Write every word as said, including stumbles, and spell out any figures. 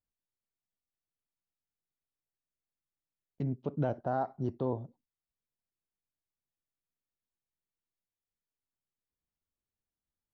Input data gitu.